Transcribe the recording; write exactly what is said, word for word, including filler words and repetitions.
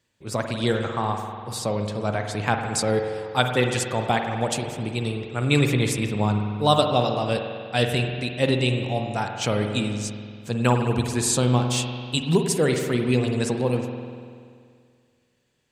It was like a year and a half or so until that actually happened. So I've then just gone back and I'm watching it from the beginning, and I'm nearly finished season one. Love it, love it, love it. I think the editing on that show is phenomenal because there's so much. It looks very freewheeling, and there's a lot of